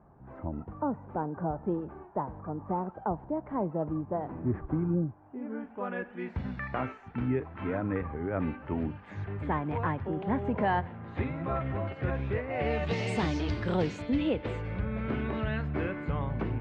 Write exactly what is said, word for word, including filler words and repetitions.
Komm. Ostbahn-Corsi, das Konzert auf der Kaiserwiese. Wir spielen, ich will gar nicht wissen, was wir gerne hören tut. Seine alten Klassiker, seine größten Hits.